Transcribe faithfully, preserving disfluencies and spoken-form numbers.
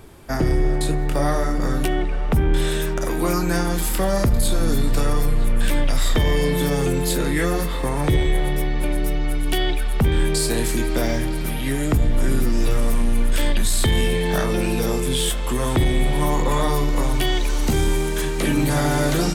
Apart, I will not falter though I hold on till you're home, safely back where you belong, and see how our love has grown. Oh, oh, oh. You're not alone.